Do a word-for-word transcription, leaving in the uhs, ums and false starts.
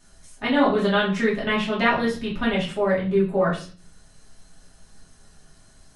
I know it was an untruth, and I shall doubtless be punished for it in due course.